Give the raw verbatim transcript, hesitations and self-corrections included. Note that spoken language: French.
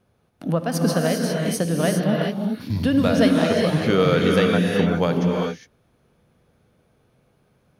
On voit pas ce que ça va être, et ça devrait être donc deux nouveaux bah, iMac. Que euh, les iMac comme on voit actuellement.